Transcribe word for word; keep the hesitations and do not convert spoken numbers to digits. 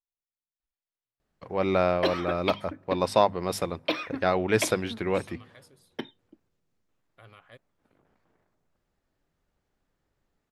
ولا ولا لأ، ولا صعب مثلا يعني، ولسه مش بص دلوقتي؟ انا حاسس انا حاسس